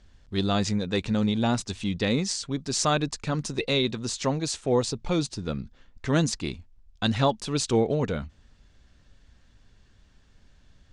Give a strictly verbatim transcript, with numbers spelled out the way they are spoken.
Realizing that they can only last a few days, we've decided to come to the aid of the strongest force opposed to them, Kerensky, and help to restore order.